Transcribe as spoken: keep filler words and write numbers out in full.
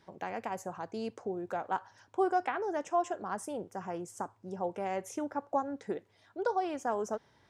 同大家介紹下啲配腳啦。配腳揀到隻初出馬先，就係十二號嘅超級軍團，咁都可以就手